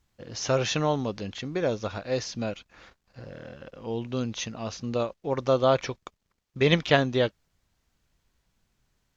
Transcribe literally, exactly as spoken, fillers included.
E, sarışın olmadığın için, biraz daha esmer e, olduğun için aslında orada daha çok benim kendi